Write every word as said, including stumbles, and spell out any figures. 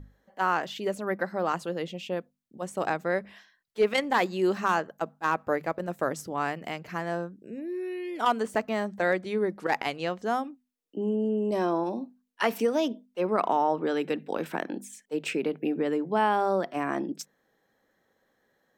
that she doesn't regret her last relationship whatsoever. Given that you had a bad breakup in the first one and kind of mm, on the second and third, do you regret any of them? No. I feel like they were all really good boyfriends. They treated me really well, and